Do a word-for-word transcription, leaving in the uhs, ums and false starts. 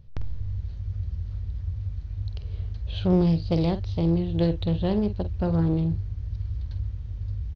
Шумоизоляция между этажами под полами.